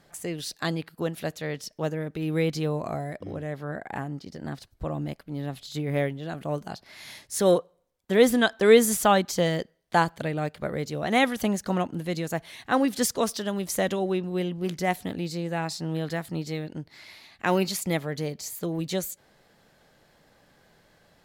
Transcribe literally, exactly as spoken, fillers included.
suit, and you could go in flittered, whether it be radio or mm. whatever, and you didn't have to put on makeup and you didn't have to do your hair and you didn't have to all that. So there is a, there is a side to that that I like about radio, and everything is coming up in the videos. I, and we've discussed it and we've said, oh, we will we'll definitely do that and we'll definitely do it. And, and we just never did. So we just...